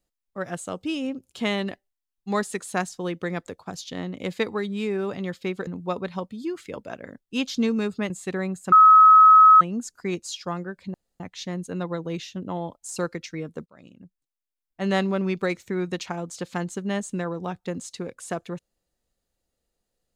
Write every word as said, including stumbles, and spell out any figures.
or S L P can more successfully bring up the question, if it were you and your favorite, what would help you feel better? Each new movement, considering some things, creates stronger connections in the relational circuitry of the brain. And then when we break through the child's defensiveness and their reluctance to accept